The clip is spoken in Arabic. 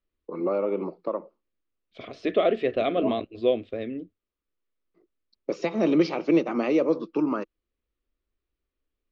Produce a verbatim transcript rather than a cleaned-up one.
والله راجل محترم. فحسيته عارف يتعامل مع النظام، فاهمني. بس احنا اللي مش عارفين نتعامل، هي برضه طول ما